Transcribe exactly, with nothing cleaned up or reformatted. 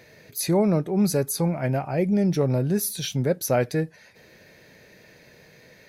Konzeption und Umsetzung einer eigenen journalistischen Webseite